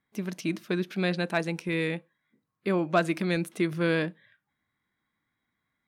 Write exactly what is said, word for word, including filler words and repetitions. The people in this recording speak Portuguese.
divertido. Foi dos primeiros natais em que eu basicamente tive